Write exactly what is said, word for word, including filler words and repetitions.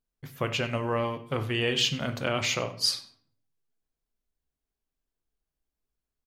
for general aviation and airshows.